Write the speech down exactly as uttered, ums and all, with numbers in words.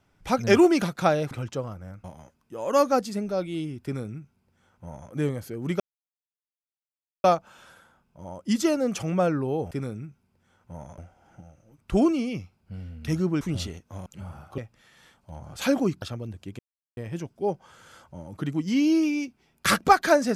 박애로미 네. 각하의 결정하는 어, 여러 가지 생각이 드는 어, 내용이었어요. 우리가 어, 이제는 정말로 드는 어, 어, 돈이 음. 계급을 분시해 어, 아. 그래, 어, 살고 있다 다시 한번 느끼게 해줬고 어, 그리고 이 각박한 세상